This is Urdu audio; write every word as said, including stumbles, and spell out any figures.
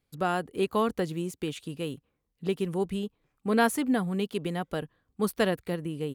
بعد ایک اور تجویز پیش کی گئی لیکن وہ بھی مناسب نہ ہونے کی بنا پر مسترد کر دی گئی ۔